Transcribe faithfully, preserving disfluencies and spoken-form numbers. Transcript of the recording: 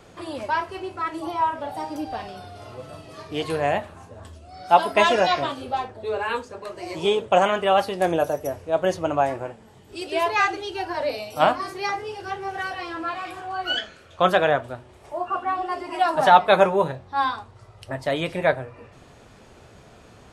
बाढ़ के भी पानी है और बरसात के भी पानी। ये जो है आपको कैसे लगता है? आराम से बोलते हैं। ये प्रधानमंत्री आवास योजना मिला था क्या? ये अपने से बनवाए घर? ये दूसरे आदमी के घर है। दूसरे आदमी के घर में रह रहे हैं, हमारा घर वो है। कौन सा घर है आपका? वो खपड़ा वाला जो गिरा हुआ है। अच्छा, आपका घर वो है? हाँ। अच्छा, ये किनका घर?